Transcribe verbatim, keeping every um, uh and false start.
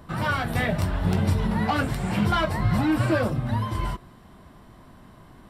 Een slap